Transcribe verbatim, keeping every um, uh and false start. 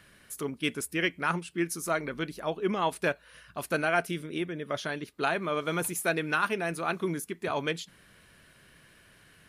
darum geht, es direkt nach dem Spiel zu sagen, da würde ich auch immer auf der auf der narrativen Ebene wahrscheinlich bleiben, aber wenn man sich dann im Nachhinein so anguckt, es gibt ja auch Menschen,